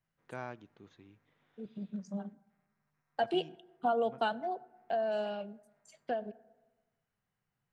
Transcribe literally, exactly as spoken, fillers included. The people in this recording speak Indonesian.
gitu sih. Tapi kalau kamu um,